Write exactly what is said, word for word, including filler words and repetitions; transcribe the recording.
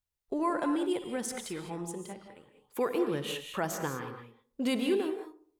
or immediate risk to your home's integrity. For English, press nine. Did you know